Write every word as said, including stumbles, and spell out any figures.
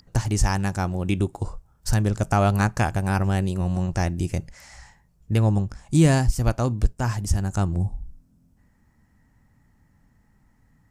Tah di sana kamu didukuh sambil ketawa ngakak Kang Armani ngomong tadi kan. Dia ngomong, iya siapa tahu betah di sana kamu.